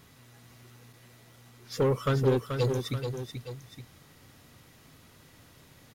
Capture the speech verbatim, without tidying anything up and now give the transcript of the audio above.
four hundred and sixty